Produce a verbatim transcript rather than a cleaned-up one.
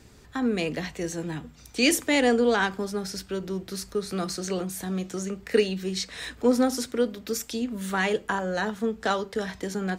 a Mega Artesanal, te esperando lá com os nossos produtos, com os nossos lançamentos incríveis, com os nossos produtos que vai alavancar o teu artesanato